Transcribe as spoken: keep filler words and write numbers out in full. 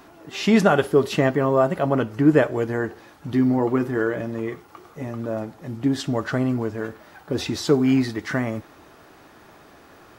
she's not a field champion, although I think I'm going to do that with her, do more with her, and the and uh, and do some more training with her because she's so easy to train.